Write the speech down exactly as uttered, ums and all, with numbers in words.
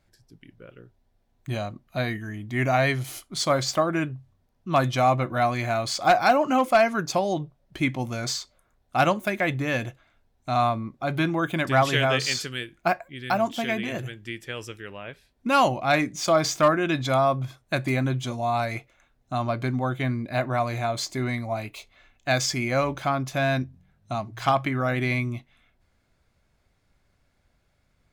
to be better. Yeah, I agree, dude. I've so I've started my job at Rally House. I, I don't know if I ever told people this. I don't think I did. Um, I've been working at didn't Rally share House. The intimate, I, you didn't I don't share think the I did. Intimate details of your life? No, I so I started a job at the end of July. Um, I've been working at Rally House doing like S E O content, um, copywriting.